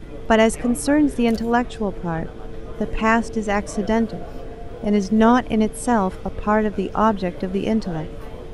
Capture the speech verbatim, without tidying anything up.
But as concerns the intellectual part, the past is accidental, and is not in itself a part of the object of the intellect.